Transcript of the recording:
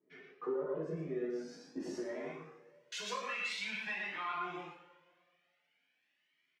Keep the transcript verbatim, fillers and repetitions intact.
corrupt as he is, is saying. So what makes you think God will